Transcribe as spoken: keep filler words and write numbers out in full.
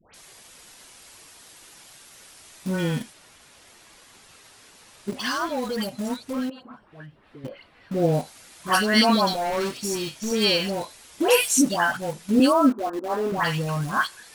うん。で、タオでもほんとに良かったって。もう、食べ物も美味しいし、もう、景色がもう日本じゃ見られないような、